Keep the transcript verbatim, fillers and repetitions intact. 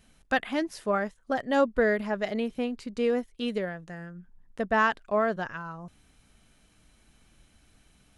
But henceforth let no bird have anything to do with either of them, the bat or the owl.